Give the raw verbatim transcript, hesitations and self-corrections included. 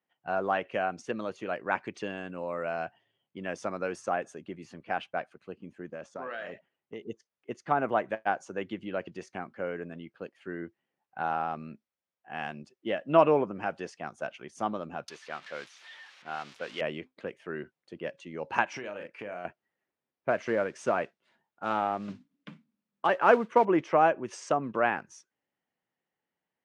uh, like um, similar to like Rakuten or uh, you know, some of those sites that give you some cash back for clicking through their site. Right. Right? It, it's it's kind of like that. So they give you like a discount code, and then you click through. Um, and yeah, not all of them have discounts actually. Some of them have discount codes. Um, but yeah, you click through to get to your patriotic, uh, patriotic site. Um, I, I would probably try it with some brands.